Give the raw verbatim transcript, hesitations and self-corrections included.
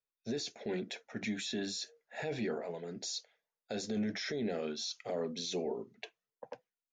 This point produces heavier elements as the neutrinos are absorbed.